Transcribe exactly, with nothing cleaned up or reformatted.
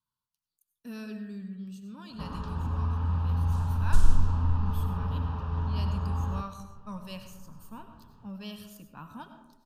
Euh, le, le musulman, il a des devoirs envers sa femme ou son mari, il a des devoirs envers ses enfants, envers ses parents,